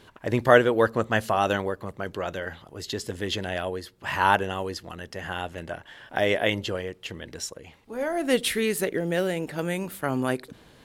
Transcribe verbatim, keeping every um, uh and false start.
I think part of it, working with my father and working with my brother, was just a vision I always had and always wanted to have, and uh, I, I enjoy it tremendously. Where are the trees that you're milling coming from? Like,